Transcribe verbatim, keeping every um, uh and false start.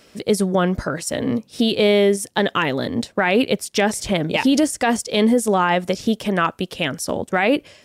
is one person. He is an island, right? It's just him. Yeah. He discussed in his live that he cannot be canceled, right?